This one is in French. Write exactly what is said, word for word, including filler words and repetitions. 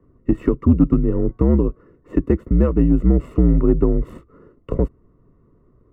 et surtout de donner à entendre ces textes merveilleusement sombres et denses, trans